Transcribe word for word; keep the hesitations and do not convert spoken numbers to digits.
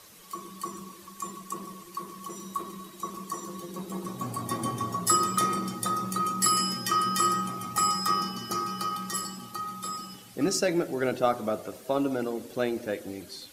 In this segment, we're going to talk about the fundamental playing techniques